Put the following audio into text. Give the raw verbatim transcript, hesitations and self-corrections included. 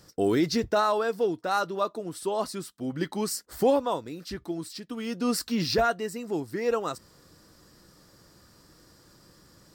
O edital é voltado a consórcios públicos formalmente constituídos que já desenvolveram as